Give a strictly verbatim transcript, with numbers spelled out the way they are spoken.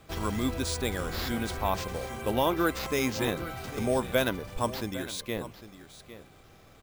to remove the stinger as soon as possible. The longer it stays in, the more venom it pumps into your skin.